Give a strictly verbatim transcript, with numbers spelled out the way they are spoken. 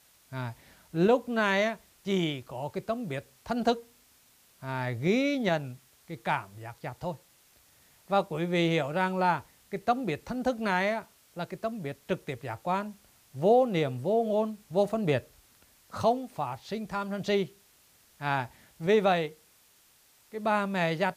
À, lúc này á, chỉ có cái tâm biết thân thức à, ghi nhận cái cảm giác chặt thôi. Và quý vị hiểu rằng là cái tâm biết thân thức này á, là cái tâm biết trực tiếp giác quan, vô niệm, vô ngôn, vô phân biệt, không phát sinh tham sân si. À, vì vậy cái bà mẹ giặt